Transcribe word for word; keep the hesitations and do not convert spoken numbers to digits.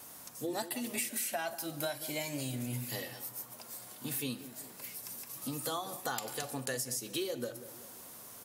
Não é aquele bicho chato daquele anime. É. Enfim. Então, tá, o que acontece em seguida